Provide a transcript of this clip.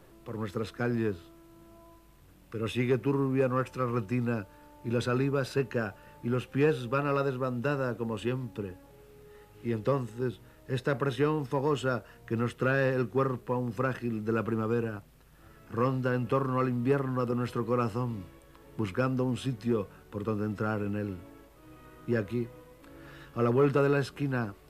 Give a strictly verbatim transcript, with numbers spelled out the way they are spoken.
por nuestras calles, pero sigue turbia nuestra retina y la saliva seca y los pies van a la desbandada como siempre. Y entonces esta presión fogosa que nos trae el cuerpo aún frágil de la primavera ronda en torno al invierno de nuestro corazón, buscando un sitio por donde entrar en él. Y aquí, a la vuelta de la esquina,